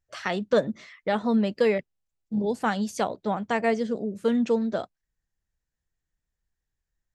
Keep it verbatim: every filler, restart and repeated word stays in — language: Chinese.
台本，然后每个人模仿一小段，大概就是五分钟的。